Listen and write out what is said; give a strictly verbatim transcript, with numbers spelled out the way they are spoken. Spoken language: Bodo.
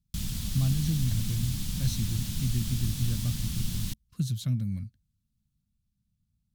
मानो जोंनि हादरनि गासैबो गिदिर गिदिर बिजाब बाख्रिफोरखौ फोजोबस्रांदोंमोन?